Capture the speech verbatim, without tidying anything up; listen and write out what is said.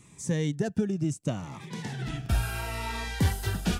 Essaye d'appeler des stars.